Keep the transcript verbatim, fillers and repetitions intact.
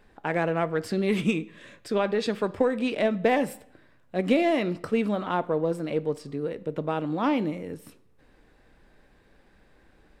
I got an opportunity to audition for Porgy and Bess. Again, Cleveland Opera wasn't able to do it. But the bottom line is,